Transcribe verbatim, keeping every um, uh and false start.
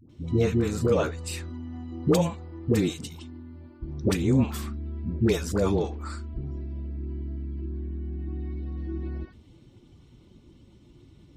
не обезглавить. Том третий. Триумф безголовых.